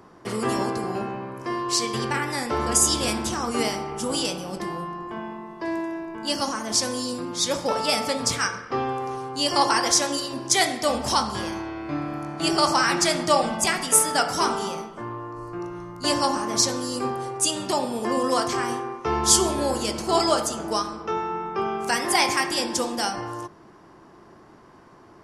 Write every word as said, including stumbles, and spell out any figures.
如牛犊，使黎巴嫩和西连跳跃如野牛犊。耶和华的声音使火焰分叉，耶和华的声音震动旷野，耶和华震动加底斯的旷野。耶和华的声音惊动母鹿落胎，树木也脱落尽光。凡在他殿中的